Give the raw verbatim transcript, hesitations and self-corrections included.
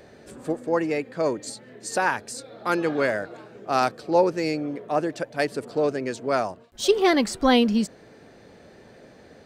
forty-eight coats, socks, underwear, uh, clothing, other t types of clothing as well. Sheehan explained he's